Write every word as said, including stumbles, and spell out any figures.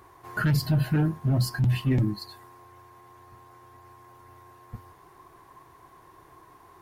Christopher was confused.